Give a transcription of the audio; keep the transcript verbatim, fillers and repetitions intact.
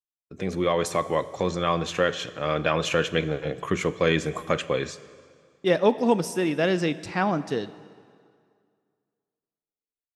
the things we always talk about, closing out in the stretch, uh, down the stretch, making the crucial plays and clutch plays. Yeah, Oklahoma City, that is a talented